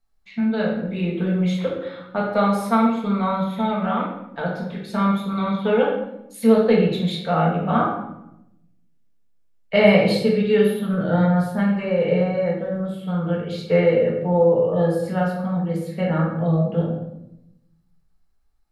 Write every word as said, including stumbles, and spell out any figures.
Şunu da bir duymuştum. Hatta Samsun'dan sonra Atatürk Samsun'dan sonra Sivas'a geçmiş galiba. E, işte biliyorsun, e, sen de e, duymuşsundur, işte bu e, Sivas Kongresi falan oldu.